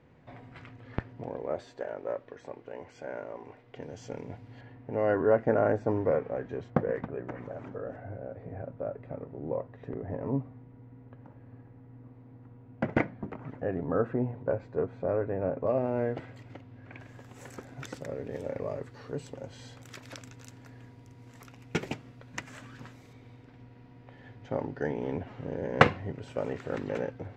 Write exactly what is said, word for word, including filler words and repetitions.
more or less stand up or something. Sam Kinison. You know, I recognize him, but I just vaguely remember uh, he had that kind of look to him. Eddie Murphy, Best of Saturday Night Live. Saturday Night Live Christmas. Tom Green. Eh, he was funny for a minute.